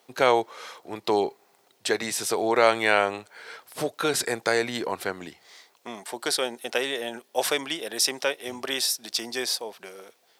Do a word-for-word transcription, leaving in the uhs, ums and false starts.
kau untuk jadi seseorang yang focus entirely on family? Hmm, focus on entirely and of family, at the same time embrace the changes of the